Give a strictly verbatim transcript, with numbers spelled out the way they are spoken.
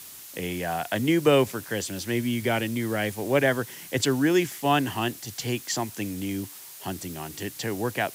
a uh, a new bow for Christmas. Maybe you got a new rifle, whatever. It's a really fun hunt to take something new hunting on, to, to work out